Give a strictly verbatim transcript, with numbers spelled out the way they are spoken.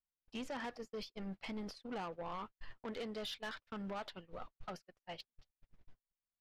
Dieser hatte sich im Peninsular War und in der Schlacht von Waterloo ausgezeichnet.